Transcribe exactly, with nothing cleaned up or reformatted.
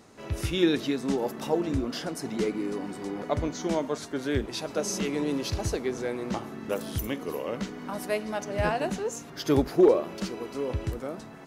Viel hier so auf Pauli und Schanze die Ecke und so. Ab und zu mal was gesehen. Ich habe das irgendwie in die Straße gesehen. Das ist Mikro, eh? Aus welchem Material das ist? Styropor. Styropor, oder?